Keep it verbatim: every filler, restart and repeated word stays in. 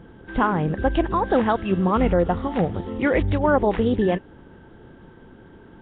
time, but can also help you monitor the home, your adorable baby, and